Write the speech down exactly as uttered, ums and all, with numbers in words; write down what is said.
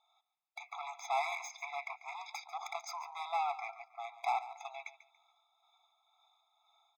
Die Polizei ist weder gewillt noch dazu in der Lage, mit meinen Daten verlegt